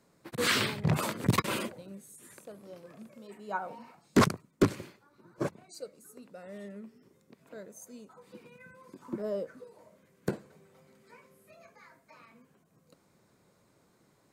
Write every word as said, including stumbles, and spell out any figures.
things, so then maybe I'll she'll be asleep by then for her to sleep. But